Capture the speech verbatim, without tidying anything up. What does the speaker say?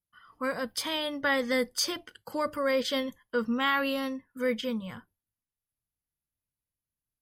were obtained by the Tip Corporation of Marion, Virginia.